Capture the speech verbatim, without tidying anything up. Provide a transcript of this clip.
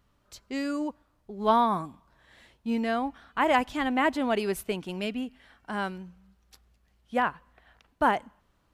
too long. You know, I, I can't imagine what he was thinking. Maybe, um, yeah. But